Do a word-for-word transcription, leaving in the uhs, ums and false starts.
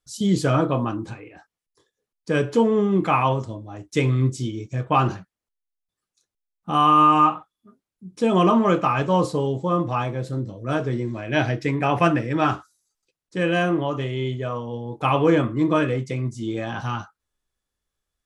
思想一個問題啊，就係宗教同埋政治嘅關係。啊，即係我諗我哋大多數福音派嘅信徒咧，就認為咧係政教分離啊嘛。即係咧，我哋又教會又唔應該理政治嘅嚇。